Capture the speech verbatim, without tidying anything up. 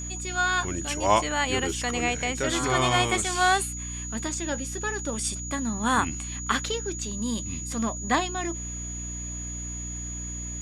こんにちは。こんにちは。よろしくお願いいたします。よろしくお願いいたします。私がビスバルトを知ったのは、うん、秋口にその大丸